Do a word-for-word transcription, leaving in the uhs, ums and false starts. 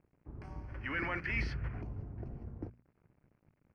You in one piece?